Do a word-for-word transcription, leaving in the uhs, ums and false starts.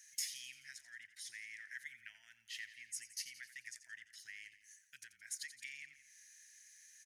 team has already played, or every non-Champions League team, I think, has already played a domestic game.